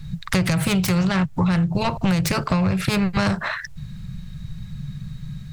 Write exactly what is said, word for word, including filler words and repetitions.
kể cả phim chiếu rạp của Hàn Quốc ngày trước có cái phim uh,